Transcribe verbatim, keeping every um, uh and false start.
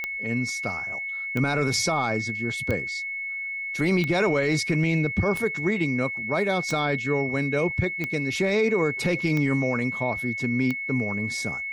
in style, no matter the size of your space. Dreamy getaways can mean the perfect reading nook right outside your window, picnic in the shade, or taking your morning coffee to meet the morning sun.